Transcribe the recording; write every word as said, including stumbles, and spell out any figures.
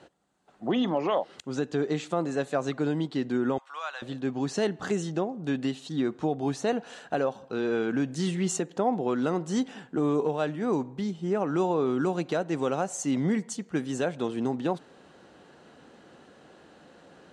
Oui, bonjour. Vous êtes échevin des affaires économiques et de l'emploi à la ville de Bruxelles, président de Défi pour Bruxelles. Alors, euh, le dix-huit septembre, lundi, le, aura lieu au Be Here. L'Oreca dévoilera ses multiples visages dans une ambiance